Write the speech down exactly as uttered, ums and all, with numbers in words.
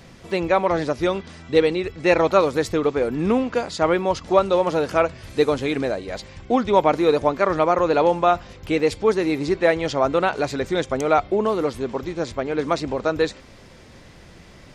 tengamos la sensación de venir derrotados de este europeo. Nunca sabemos cuándo vamos a dejar de conseguir medallas. Último partido de Juan Carlos Navarro de la Bomba, que después de diecisiete años abandona la selección española, uno de los deportistas españoles más importantes